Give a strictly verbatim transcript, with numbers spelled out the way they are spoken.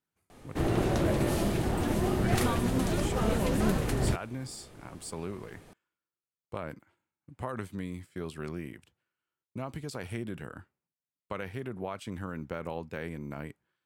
Sadness? Absolutely. But a part of me feels relieved. Not because I hated her, but I hated watching her in bed all day and night,